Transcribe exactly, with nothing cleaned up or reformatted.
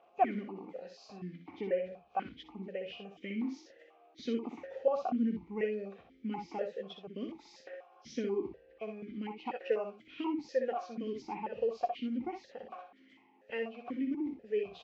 very good as um, doing that combination of things. So of course I'm going to bring myself into the books. So in my chapter on pumps and nuts and bolts, I had a whole section on the breast pump. And you probably wouldn't read